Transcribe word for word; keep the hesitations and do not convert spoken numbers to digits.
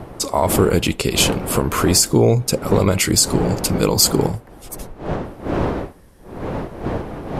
offer education from preschool to elementary school to middle school.